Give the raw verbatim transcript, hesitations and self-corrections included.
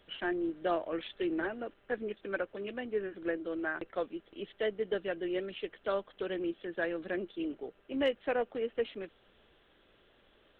Szani do Olsztyna, no pewnie w tym roku nie będzie ze względu na COVID i wtedy dowiadujemy się, kto które miejsce zajął w rankingu. I my co roku jesteśmy